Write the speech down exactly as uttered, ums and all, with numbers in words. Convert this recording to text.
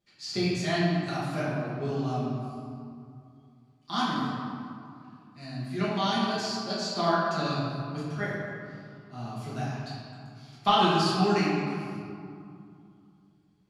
states and uh, federal will um, honor him. And if you don't mind, let's let's start uh, with prayer uh, for that. Father, this morning